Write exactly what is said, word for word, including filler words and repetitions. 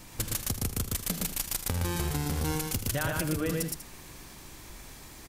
Now I think we win.